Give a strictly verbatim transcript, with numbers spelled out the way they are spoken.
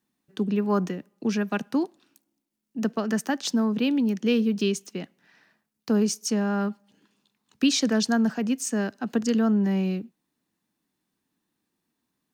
углеводы уже во рту до достаточного времени для ее действия. То есть э, пища должна находиться определенной